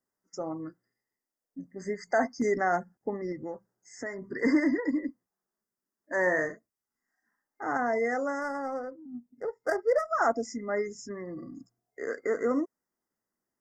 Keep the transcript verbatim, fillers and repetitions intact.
Zona. Inclusive está aqui na, comigo, sempre. É. Ah, ela. Eu, é vira-lata, assim, mas hum, eu, eu, eu não